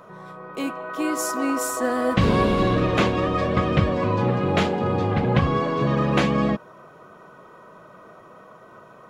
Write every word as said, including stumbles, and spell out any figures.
इक्कीसवीं सदी